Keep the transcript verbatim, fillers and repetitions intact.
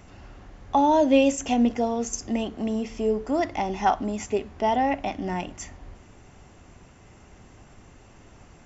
all these chemicals make me feel good and help me sleep better at night